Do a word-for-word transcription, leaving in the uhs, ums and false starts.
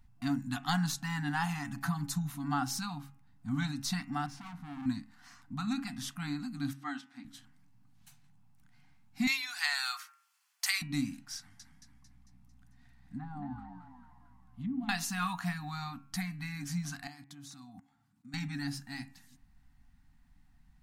And the understanding I had to come to for myself and really check myself on it. But look at the screen. Look at this first picture. Here you have Taye Diggs. Now, you might say, okay, well, Taye Diggs, he's an actor, so maybe that's acting.